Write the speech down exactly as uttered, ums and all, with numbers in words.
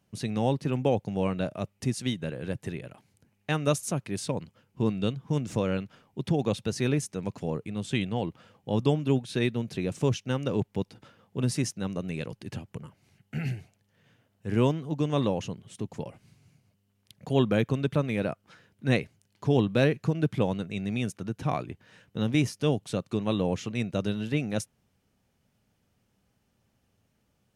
signal till de bakomvarande att tills vidare retirera. Endast Zachrisson, hunden, hundföraren och tågavspecialisten var kvar inom synhåll och av dem drog sig de tre förstnämnda uppåt och den sistnämnda neråt i trapporna. Rönn och Gunvald Larsson stod kvar. Kollberg kunde planera... Nej, Kollberg kunde planen in i minsta detalj, men han visste också att Gunvald Larsson inte hade den ringaste